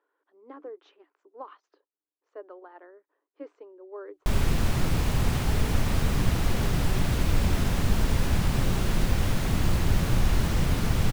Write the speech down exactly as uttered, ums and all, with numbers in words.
Another chance lost, said the latter, hissing the words.